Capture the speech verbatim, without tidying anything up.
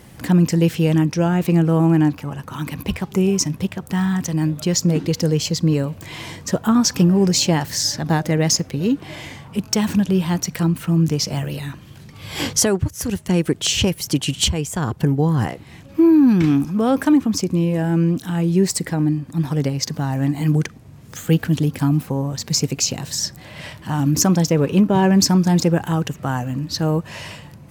coming to live here, and I'm driving along, and I go, like, oh, I can pick up this and pick up that, and then just make this delicious meal. So asking all the chefs about their recipe, it definitely had to come from this area. So what sort of favourite chefs did you chase up, and why? Hmm. Well, coming from Sydney, um, I used to come in, on holidays to Byron, and would frequently come for specific chefs. Um, sometimes they were in Byron, sometimes they were out of Byron. So